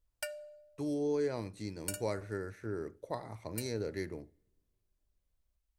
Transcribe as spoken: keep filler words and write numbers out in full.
多样技能，或者是是跨行业的这种